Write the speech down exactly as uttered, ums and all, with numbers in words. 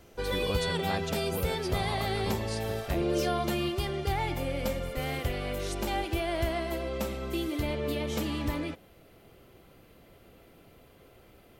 To utter magic words are across the face.